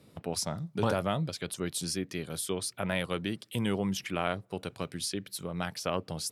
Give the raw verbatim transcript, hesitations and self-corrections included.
pour cent de ouais. ta vente parce que tu vas utiliser tes ressources anaérobiques et neuromusculaires pour te propulser puis tu vas max out ton système